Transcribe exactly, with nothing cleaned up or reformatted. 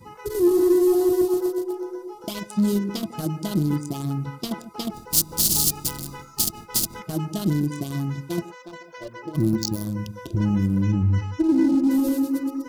That's me, that's a dummy sound. That's, that's a dummy sound. That's, that's a dummy sound.